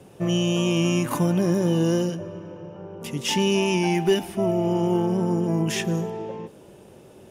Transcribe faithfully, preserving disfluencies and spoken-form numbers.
میکنه که چی بپوشم